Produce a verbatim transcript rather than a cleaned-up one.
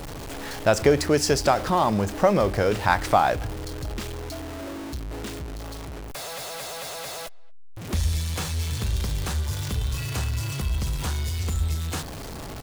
That's go to assist dot com with promo code hack five.